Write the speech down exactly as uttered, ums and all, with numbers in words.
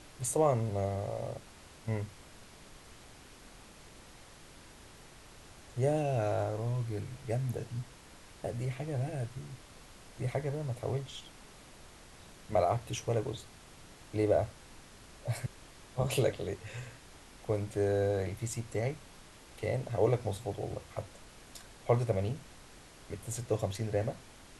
بس طبعا آه، مم. يا راجل جامدة دي. لا دي حاجة بقى دي، دي حاجة بقى ما تحاولش. ما لعبتش ولا جزء. ليه بقى؟ اقول لك ليه. كنت آه، البي سي بتاعي كان، هقول لك مواصفاته والله حتى. هارد ثمانين، ميتين وستة وخمسين رامة،